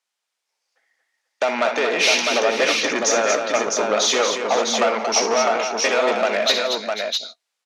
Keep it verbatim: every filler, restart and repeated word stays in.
Tanmateix, la bandera utilitzada per la població al francosovar era l'albanesa.